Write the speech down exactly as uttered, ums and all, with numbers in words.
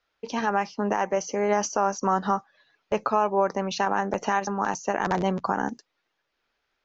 که همکنون در بسیاری از سازمانها به کار برده میشوند به طرز مؤثر عمل نمیکنند.